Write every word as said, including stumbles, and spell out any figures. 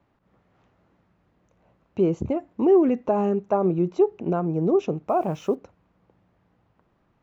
песня мы улетаем там youtube нам не нужен парашют